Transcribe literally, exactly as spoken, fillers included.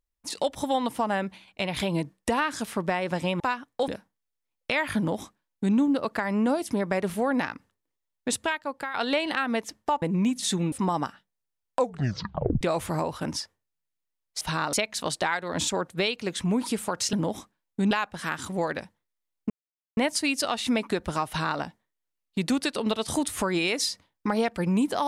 Het is opgewonden van hem en er gingen dagen voorbij waarin pa op. Erger nog, we noemden elkaar nooit meer bij de voornaam. We spraken elkaar alleen aan met papa en niet zoen of mama. Ook niet. Jo verhogend. Het verhaal seks was daardoor een soort wekelijks moedje voor het nog hun slapen gaan geworden. Net zoiets als je make-up eraf halen. Je doet het omdat het goed voor je is, maar je hebt er niet al